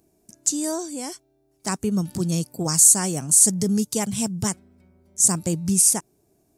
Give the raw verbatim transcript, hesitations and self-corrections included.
kecil ya, tapi mempunyai kuasa yang sedemikian hebat sampai bisa